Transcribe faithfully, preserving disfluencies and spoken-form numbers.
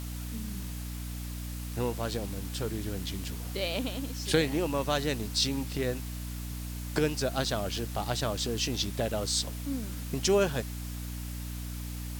嗯、有没有发现我们策略就很清楚了？对，所以你有没有发现，你今天跟着阿翔老师，把阿翔老师的讯息带到手，嗯，你就会很